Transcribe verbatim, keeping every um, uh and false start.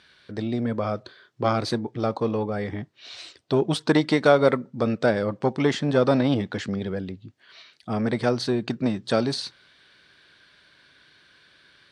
दिल्ली में बाहर बाहर से लाखों लोग आए हैं, तो उस तरीके का अगर बनता है, और पॉपुलेशन ज़्यादा नहीं है कश्मीर वैली की, आ, मेरे ख्याल से कितनी चालीस